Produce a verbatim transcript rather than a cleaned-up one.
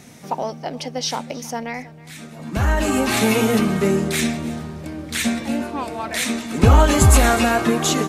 followed them to the shopping center. I just want water. In all this time I pictured